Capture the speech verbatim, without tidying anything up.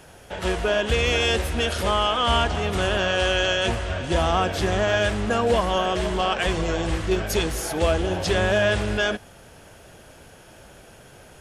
قبلتني خادمك يا جنة والله عندي تسوى الجنة.